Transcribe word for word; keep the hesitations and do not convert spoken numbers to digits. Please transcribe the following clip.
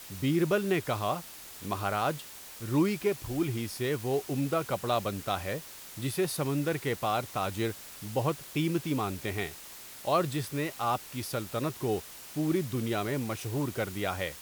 بیربل نے کہا، مہاراج، روئی کے پھول ہی سے وہ عمدہ کپڑا بنتا ہے جسے سمندر کے پار تاجر بہت قیمتی مانتے ہیں اور جس نے آپ کی سلطنت کو پوری دنیا میں مشہور کر دیا ہے۔